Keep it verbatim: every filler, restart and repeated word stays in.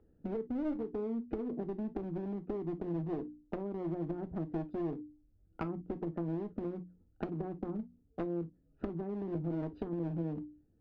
یہ تینوں بتیں کئی ادبی تنظیموں کے رکن رہے اور اعزازات حاصل کیے۔ آپ کی تصانیف میں ارباساں اور فضائل محمد شامل ہیں۔